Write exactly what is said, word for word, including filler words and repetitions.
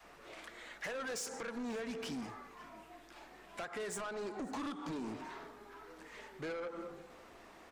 Herodes první veliký, také zvaný Ukrutný, byl